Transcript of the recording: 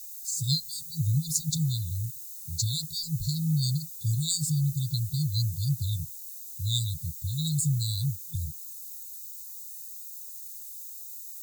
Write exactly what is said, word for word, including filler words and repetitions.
శ్రీవారిని విమర్శించేవాళ్ళు జాతీయోద్యమాన్ని పర్యాయ సైనికుల కంటే వర్గం కాదు. వాళ్ళకి కావాల్సింది